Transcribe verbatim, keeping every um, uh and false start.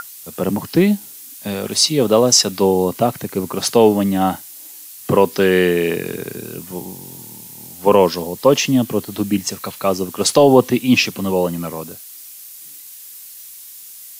перемогти, Росія вдалася до тактики використовування проти ворожого оточення, проти тубільців Кавказу, використовувати інші поневолені народи.